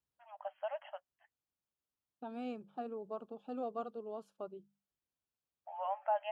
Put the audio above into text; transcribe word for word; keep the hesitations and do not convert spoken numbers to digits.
مكسرات حط. تمام، حلو برضه، حلوة برضه الوصفة دي. وأقوم بقى جايبة